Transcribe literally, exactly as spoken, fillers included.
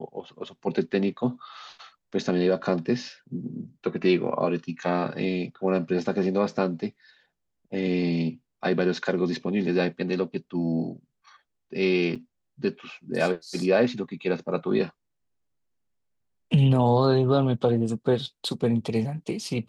o, o soporte técnico, pues también hay vacantes. Lo que te digo, ahorita, eh, como la empresa está creciendo bastante, eh, hay varios cargos disponibles, ya depende de lo que tú, eh, de tus de habilidades y lo que quieras para tu vida. No, igual me parece súper, súper interesante. Sí,